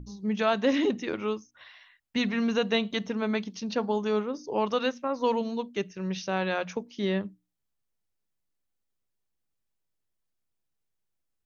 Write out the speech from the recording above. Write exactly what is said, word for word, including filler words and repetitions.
mücadele ediyoruz. Birbirimize denk getirmemek için çabalıyoruz. Orada resmen zorunluluk getirmişler ya. Çok iyi.